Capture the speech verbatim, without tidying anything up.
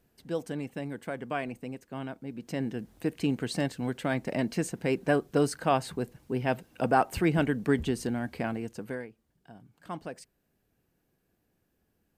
built anything or tried to buy anything, it's gone up maybe ten to fifteen percent, and we're trying to anticipate th- those costs with, we have about three hundred bridges in our county. It's a very um, complex